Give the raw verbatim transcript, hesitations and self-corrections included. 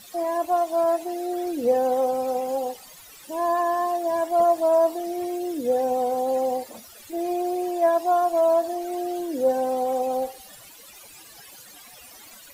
Ya Bogolillo, vaya Bogolillo, vaya Bogolillo.